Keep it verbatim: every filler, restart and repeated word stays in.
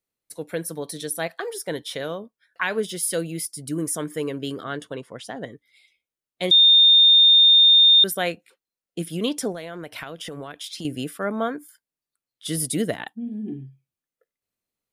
school principal to just like, I'm just going to chill. I was just so used to doing something and being on twenty-four seven. And it was like, if you need to lay on the couch and watch T V for a month, just do that. Mm-hmm.